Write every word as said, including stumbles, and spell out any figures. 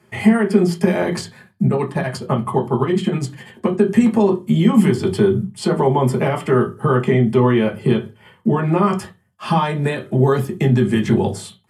inheritance tax, no tax on corporations. But the people you visited several months after Hurricane Dorian hit were not high net worth individuals.